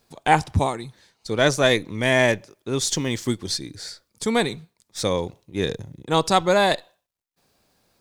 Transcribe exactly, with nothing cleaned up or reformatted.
After party. So that's like mad. There's too many frequencies. Too many. So, yeah. And on top of that,